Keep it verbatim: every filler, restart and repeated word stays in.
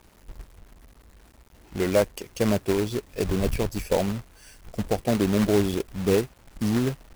Le lac Kamatose est de nature difforme, comportant de nombreuses baies, îles